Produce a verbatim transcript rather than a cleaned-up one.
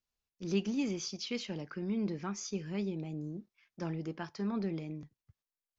L'église est située sur la commune de Vincy-Reuil-et-Magny, dans le département de l'Aisne.